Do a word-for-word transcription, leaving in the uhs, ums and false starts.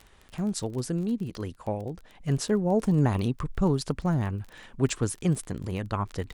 Council was immediately called, and Sir Walter Manny proposed a plan, which was instantly adopted.